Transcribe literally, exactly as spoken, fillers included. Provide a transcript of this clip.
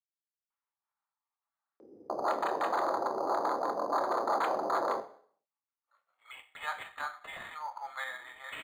Mi piace tantissimo come riesci